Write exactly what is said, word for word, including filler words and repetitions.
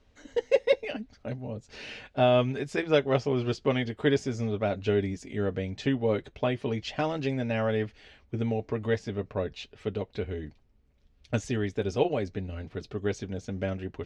I, I was. Um, it seems like Russell is responding to criticisms about Jodie's era being too woke, playfully challenging the narrative with a more progressive approach for Doctor Who, a series that has always been known for its progressiveness and boundary push.